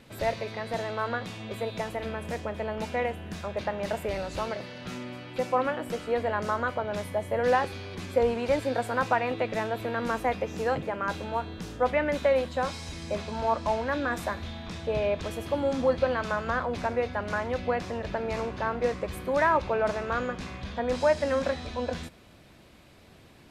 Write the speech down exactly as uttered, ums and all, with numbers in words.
que el cáncer de mama es el cáncer más frecuente en las mujeres, aunque también reciben los hombres. Se forman los tejidos de la mama cuando nuestras células se dividen sin razón aparente, creándose una masa de tejido llamada tumor. Propiamente dicho, el tumor o una masa que pues es como un bulto en la mama, un cambio de tamaño, puede tener también un cambio de textura o color de mama. También puede tener un, un